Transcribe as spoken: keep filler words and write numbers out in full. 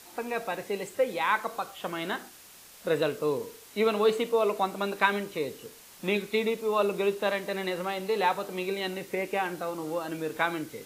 మొత్తంగా పరిశీలిస్తే ఏకపక్షమైన result. Even YCP వాళ్ళు కొంతమంది కామెంట్ చేయొచ్చు, నీకు టీడీపీ వాళ్ళు గెలుస్తారంటేనే నిజమైంది, లేకపోతే మిగిలిన అన్ని ఫేకే అంటావు నువ్వు అని మీరు కామెంట్ చేయొచ్చు.